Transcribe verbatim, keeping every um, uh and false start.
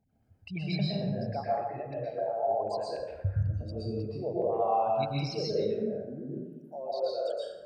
De har simpelthen skabt et land, der er oversat. Altså, de bor bare, de, de sidder hjemme, og så